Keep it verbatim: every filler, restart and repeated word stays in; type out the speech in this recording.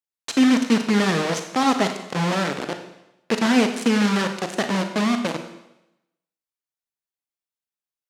She received no as far better than mine, but I had seen enough to set me thinking.